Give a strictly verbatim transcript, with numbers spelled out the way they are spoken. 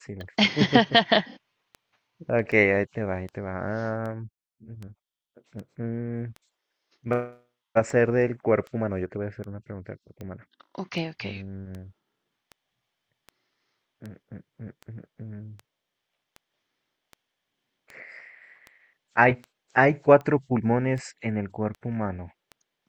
Sí. Ok, ahí te va, ahí te va. Ah, ujú, mm, va va a ser del cuerpo humano. Yo te voy a hacer una pregunta del cuerpo humano. Ok, ok. Mm, mm, mm, mm, mm, mm. Hay, hay cuatro pulmones en el cuerpo humano.